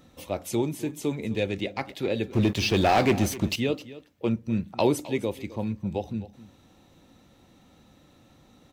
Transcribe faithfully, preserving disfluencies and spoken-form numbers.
Fraktionssitzung, in der wir die aktuelle politische Lage diskutiert und einen Ausblick auf die kommenden Wochen